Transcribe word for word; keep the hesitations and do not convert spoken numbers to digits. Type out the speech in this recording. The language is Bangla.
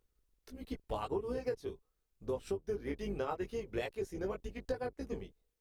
তুমি কি পাগল হয়ে গেছো? দর্শকদের রেটিং না দেখেই ব্ল্যাকে সিনেমার টিকিটটা কাটতে তুমি?